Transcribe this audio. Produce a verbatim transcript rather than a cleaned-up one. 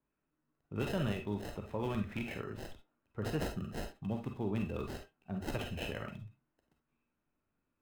This enables the following features: persistence, multiple windows, and session sharing.